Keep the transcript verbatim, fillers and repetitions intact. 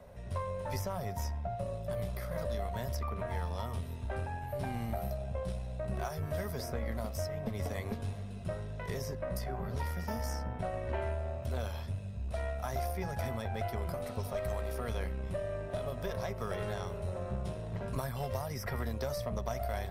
Besides, I'm incredibly romantic when we're alone. Hmm. I'm nervous that you're not saying anything. Is it too early for this? Ugh. I feel like I might make you uncomfortable if I go any further. I'm a bit hyper right now. My whole body's covered in dust from the bike ride.